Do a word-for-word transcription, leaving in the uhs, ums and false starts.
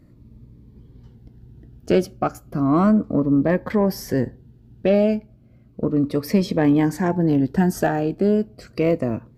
재즈 박스 턴, 오른발 크로스, 백, 오른쪽 세 시 방향 사분의 일 턴 사이드, 투게더.